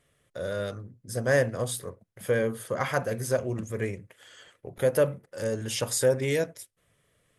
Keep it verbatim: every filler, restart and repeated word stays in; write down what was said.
آم، زمان اصلا في في احد اجزاء وولفرين، وكتب آه، للشخصيه ديت